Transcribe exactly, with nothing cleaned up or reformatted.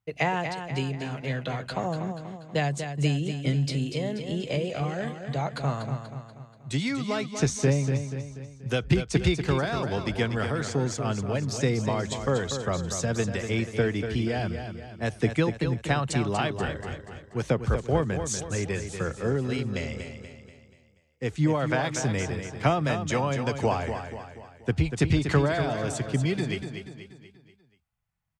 at the mountaineer dot com. That's the M T N E A R dot com. Do you like to sing? The Peak to Peak Chorale will begin rehearsals on Wednesday, March first from seven to eight thirty p m at the Gilpin County Library, with a performance slated for early May. If you are vaccinated, come and join the choir. The Peak to Peak Chorale is a community